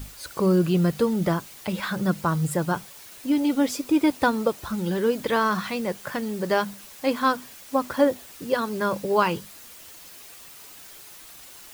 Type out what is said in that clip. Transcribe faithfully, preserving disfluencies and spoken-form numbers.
ꯁ꯭ꯀꯨꯜꯒꯤ ꯃꯇꯨꯡꯗ ꯑꯩꯍꯥꯛꯅ ꯄꯥꯝꯖꯕ ꯌꯨꯅꯤꯚꯔꯁꯤꯇꯤꯗ ꯇꯝꯕ ꯐꯪꯂꯔꯣꯏꯗ꯭ꯔꯥ ꯍꯥꯏꯅ ꯈꯟꯕꯗ ꯑꯩꯍꯥꯛ ꯋꯥꯈꯜ ꯌꯥꯝꯅ ꯋꯥꯏ꯫